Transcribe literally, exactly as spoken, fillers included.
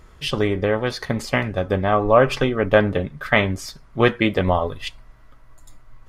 Initially there was concern that the now largely redundant cranes would be demolished.